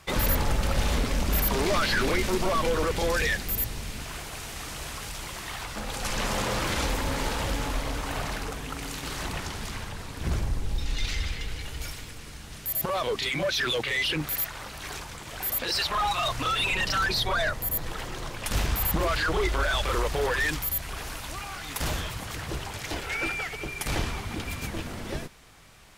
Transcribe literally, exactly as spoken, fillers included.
Roger, wait for Bravo to report in. Bravo team, what's your location? This is Bravo, moving into Times Square. Roger, wait for Alpha to report in.